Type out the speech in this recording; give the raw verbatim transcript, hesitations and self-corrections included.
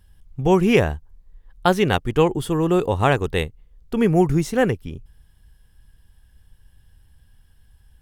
বঢ়িয়া! আজি নাপিতৰ ওচৰলৈ অহাৰ আগতে তুমি মূৰ ধুইছিলা নেকি?